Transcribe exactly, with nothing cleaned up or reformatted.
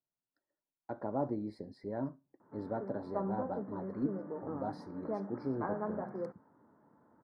Acabat de llicenciar, es va traslladar a Madrid on va seguir els cursos de doctorat.